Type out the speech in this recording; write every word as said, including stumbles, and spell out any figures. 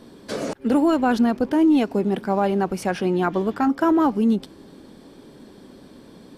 Другое важное пытанне, якое меркавалі на пасяджэнні аблвыканкама, вынікі